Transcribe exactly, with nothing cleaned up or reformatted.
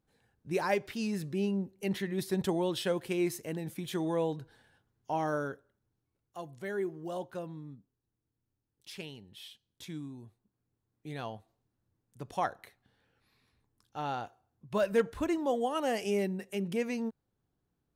the I Ps being introduced into World Showcase and in Future World are a very welcome change to, you know, the park. Uh, but they're putting Moana in and giving